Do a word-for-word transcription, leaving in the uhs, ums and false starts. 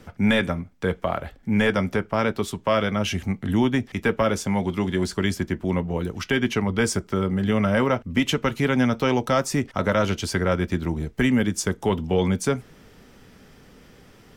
Ne dam te pare. Ne dam te pare, to su pare naših ljudi i te pare se mogu drugdje iskoristiti puno bolje. Uštedit ćemo deset milijuna eura, bit će parkiranje na toj lokaciji, a garaža će se graditi drugdje. Primjerice kod bolnice,